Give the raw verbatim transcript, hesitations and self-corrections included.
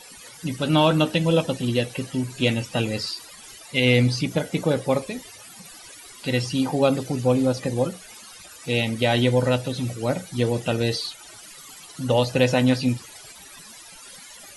y pues no, no tengo la facilidad que tú tienes tal vez. Eh, sí practico deporte, crecí jugando fútbol y básquetbol, eh, ya llevo rato sin jugar, llevo tal vez dos, tres años sin